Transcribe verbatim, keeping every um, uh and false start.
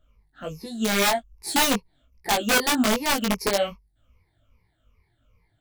ஐய சீ, கையெல்லாம் மையாகிடுச்சே.